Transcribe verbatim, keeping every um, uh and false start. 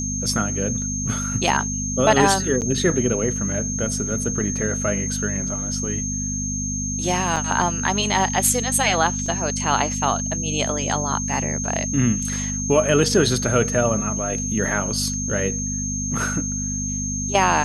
That's not good. Yeah. Well, but, at least um, you're, at least you're able to get away from it. That's a, that's a pretty terrifying experience, honestly. yeah, um, I mean, a as soon as I left the hotel, I felt immediately a lot better, but Mm. Well, at least it was just a hotel and not like your house, right? yeah.